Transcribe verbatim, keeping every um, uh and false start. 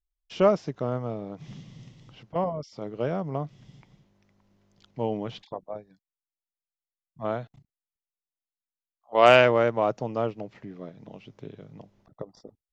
Chat, c'est quand même, euh, je sais pas, c'est agréable, hein. Bon, moi, je travaille. Ouais. Ouais, ouais, bah à ton âge non plus, ouais. Non, j'étais, euh, non, pas comme ça.